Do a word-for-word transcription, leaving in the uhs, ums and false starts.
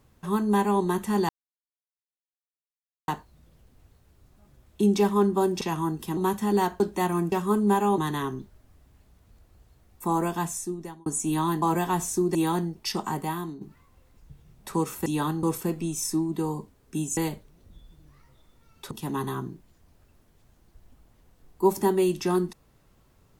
جهان مرا مطلب، این جهان وان جهان که مطلب، در آن جهان مرا منم. فارغ از سودم و زیان، فارغ از سود زیان چو عدم، طرفه زیان طرفه بی سود و بیزه تو که منم. گفتم ای جان